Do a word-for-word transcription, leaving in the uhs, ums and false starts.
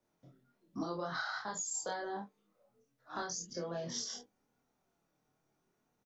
mu ba hustler (hustlers)